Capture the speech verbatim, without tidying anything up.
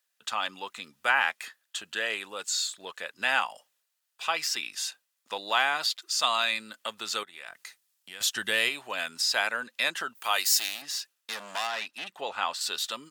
time looking back. Today, let's look at now. Pisces, the last sign of the zodiac. Yesterday, when Saturn entered Pisces in my equal house system,